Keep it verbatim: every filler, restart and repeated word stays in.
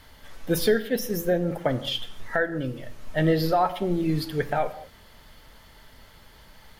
The surface is then quenched, hardening it, and is often used without.